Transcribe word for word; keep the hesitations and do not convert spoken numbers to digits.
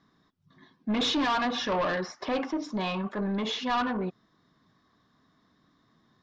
Michiana Shores takes its name from the Michiana region.